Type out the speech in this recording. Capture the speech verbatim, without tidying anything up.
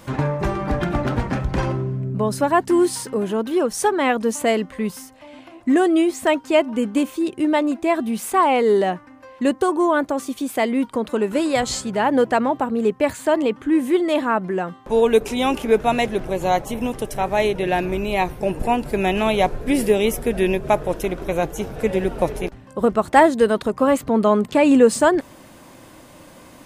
Bonsoir à tous. Aujourd'hui au sommaire de Sahel plus. L'ONU s'inquiète des défis humanitaires du Sahel. Le Togo intensifie sa lutte contre le V I H sida, notamment parmi les personnes les plus vulnérables. Pour le client qui ne veut pas mettre le préservatif, notre travail est de l'amener à comprendre que maintenant il y a plus de risques de ne pas porter le préservatif que de le porter. Reportage de notre correspondante Kay Lawson.